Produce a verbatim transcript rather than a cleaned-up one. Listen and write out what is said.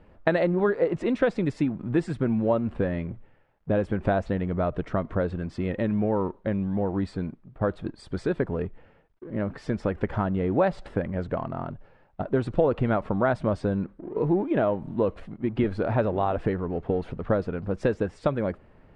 And and we're, it's interesting to see, this has been one thing that has been fascinating about the Trump presidency, and, and more and more recent parts of it specifically, you know, since like the Kanye West thing has gone on. Uh, there's a poll that came out from Rasmussen, who, you know, look, it gives has a lot of favorable polls for the president, but says that something like